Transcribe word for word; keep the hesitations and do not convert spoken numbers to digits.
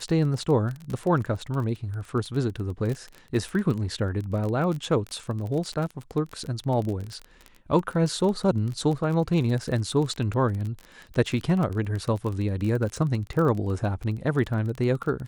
stay in the store, the foreign customer making her first visit to the place is frequently started by loud shouts from the whole staff of clerks and small boys, outcries so sudden, so simultaneous, and so stentorian, that she cannot rid herself of the idea that something terrible is happening every time that they occur.